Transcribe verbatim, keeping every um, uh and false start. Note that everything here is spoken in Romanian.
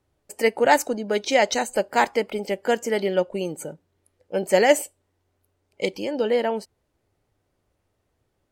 Strecurați cu dibăcie această carte printre cărțile din locuință. Înțeles? Etienne Dolet era un